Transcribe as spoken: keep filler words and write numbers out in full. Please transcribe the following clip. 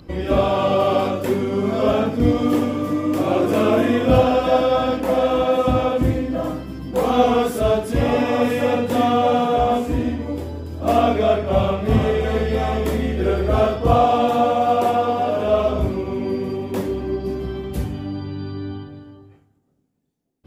Ya Tuhanku, ajarilah kami kuasa cinta-Mu, agar kami dekat padamu.